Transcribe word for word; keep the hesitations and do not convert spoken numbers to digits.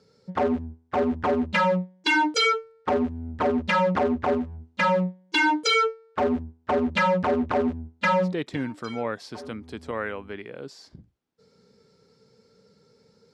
Stay tuned for more system tutorial videos.